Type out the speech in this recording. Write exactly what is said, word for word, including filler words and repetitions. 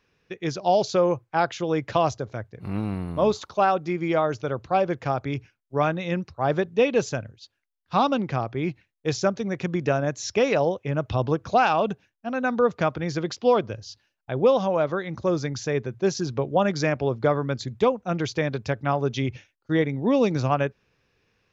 is also actually cost effective. Mm. Most cloud D V Rs that are private copy run in private data centers. Common copy is something that can be done at scale in a public cloud, and a number of companies have explored this. I will, however, in closing say that this is but one example of governments who don't understand a technology creating rulings on it